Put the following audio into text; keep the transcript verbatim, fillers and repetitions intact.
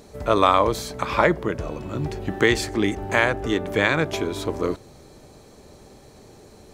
allows a hybrid element. You basically add the advantages of those